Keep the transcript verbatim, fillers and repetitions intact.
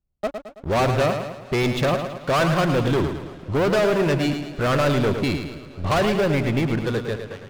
వార్దా, పేంచా, కాన్హా నదులు గోదావరి నది ప్రాణాళిలోకి భారీగా నీటిని విడుదల చేస్తాయి.